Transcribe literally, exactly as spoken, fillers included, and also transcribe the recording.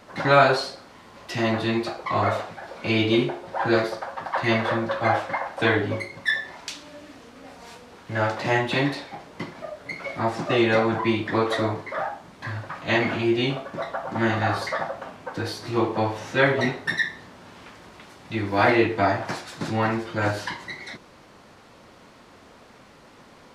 plus tangent of eighty plus tangent of thirty. Now tangent of theta would be equal to m eighty minus the slope of thirty divided by one plus